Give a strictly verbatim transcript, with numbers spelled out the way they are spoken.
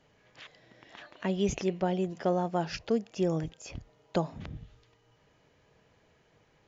а если болит голова что делать то